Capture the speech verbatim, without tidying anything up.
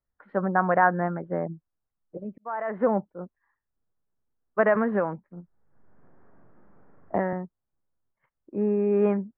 que eu chamo de namorado, né? Mas é. A gente mora junto. Moramos junto. É. E